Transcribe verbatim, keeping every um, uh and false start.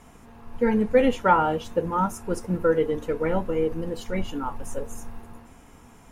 During the British Raj, the mosque was converted into railway administration offices.